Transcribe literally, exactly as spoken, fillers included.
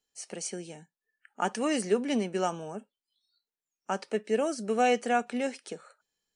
— спросил я. — А твой излюбленный Беломор? От папирос бывает рак легких.